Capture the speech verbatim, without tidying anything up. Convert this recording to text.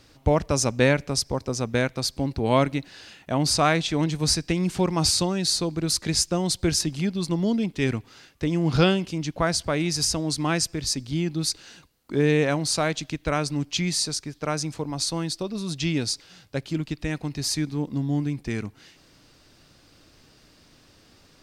portas abertas, portas abertas ponto org. É um site onde você tem informações sobre os cristãos perseguidos no mundo inteiro. Tem um ranking de quais países são os mais perseguidos. É um site que traz notícias, que traz informações todos os dias daquilo que tem acontecido no mundo inteiro.